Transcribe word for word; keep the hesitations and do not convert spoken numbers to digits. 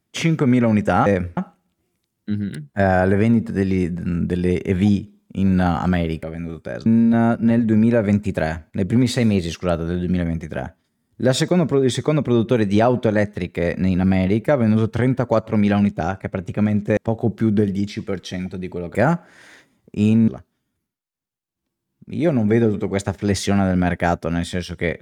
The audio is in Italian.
cinquemila unità, mm-hmm. eh, le vendite degli, delle E V in America venduto Tesla in, nel duemilaventitré, nei primi sei mesi scusate del duemilaventitré. La secondo, il secondo produttore di auto elettriche in America ha venduto trentaquattromila unità, che è praticamente poco più del dieci per cento di quello che ha. In... Io non vedo tutta questa flessione del mercato, nel senso che